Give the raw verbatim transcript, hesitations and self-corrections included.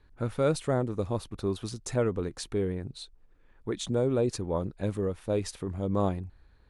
Her first round of the hospitals was a terrible experience, which no later one ever effaced from her mind.